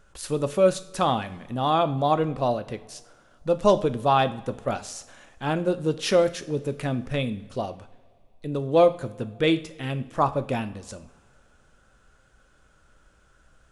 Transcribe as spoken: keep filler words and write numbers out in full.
For the first time in our modern politics, the pulpit vied with the press, and the, the church with the campaign club, in the work of debate and propagandism.